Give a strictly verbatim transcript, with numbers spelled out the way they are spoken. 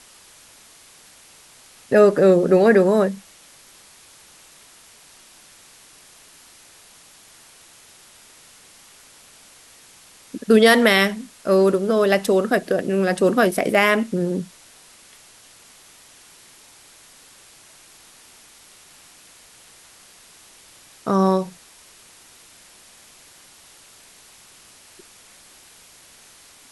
Được, ừ, đúng rồi, đúng rồi. Tù nhân mà. Ừ, đúng rồi, là trốn khỏi tội- là trốn khỏi trại giam. Ừ. Ờ.